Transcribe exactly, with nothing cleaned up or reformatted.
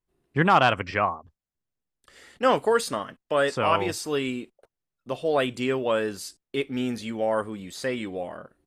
you're not out of a job. No, of course not. But so... obviously, the whole idea was it means you are who you say you are.